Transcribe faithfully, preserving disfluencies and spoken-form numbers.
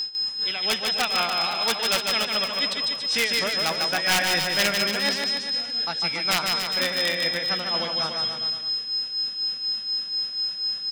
E la volta a volte la zona sì, la batalla es menos de un mes, así que nada, siempre pensando en la vuelta.